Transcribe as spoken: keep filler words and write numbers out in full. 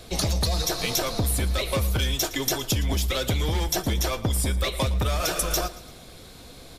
Vem com a buceta pra frente que eu vou te mostrar de novo. Vem com a buceta pra trás.